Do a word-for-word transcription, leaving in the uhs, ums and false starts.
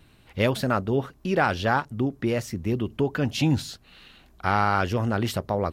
É o senador Irajá, do P S D do Tocantins. A jornalista Paula